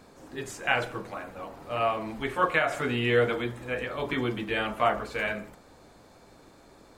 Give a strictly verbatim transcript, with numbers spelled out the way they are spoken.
It's as per plan, though. Um, we forecast for the year that we, uh, O P would be down five percent.